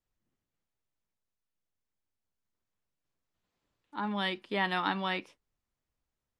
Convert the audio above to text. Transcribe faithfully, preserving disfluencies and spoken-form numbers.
I'm like, yeah, no, I'm like,